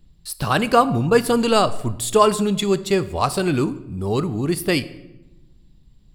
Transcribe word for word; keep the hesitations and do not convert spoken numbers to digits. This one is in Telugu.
స్థానిక ముంబై సందుల ఫుడ్ స్టాల్ల్స్ నుంచి వచ్చే వాసనలు నోరు ఊరిస్తాయి.